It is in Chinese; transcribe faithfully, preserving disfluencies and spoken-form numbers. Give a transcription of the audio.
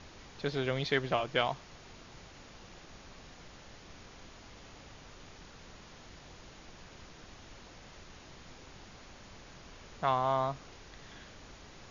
就是容易睡不着觉。啊，